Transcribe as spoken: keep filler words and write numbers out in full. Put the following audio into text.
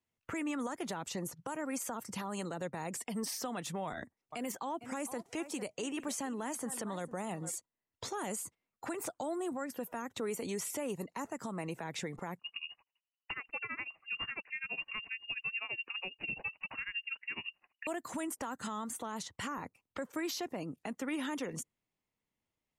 premium luggage options, buttery soft Italian leather bags, and so much more. And is all priced at fifty to eighty percent less than similar brands. Plus, Quince only works with factories that use safe and ethical manufacturing practices. Go to quince.com slash pack for free shipping and three hundred